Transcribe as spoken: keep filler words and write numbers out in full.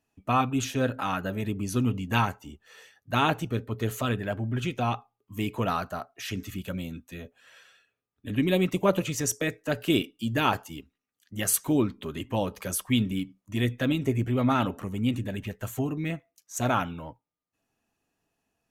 Publisher ad avere bisogno di dati, dati per poter fare della pubblicità veicolata scientificamente. Nel duemilaventiquattro ci si aspetta che i dati di ascolto dei podcast, quindi direttamente di prima mano provenienti dalle piattaforme, saranno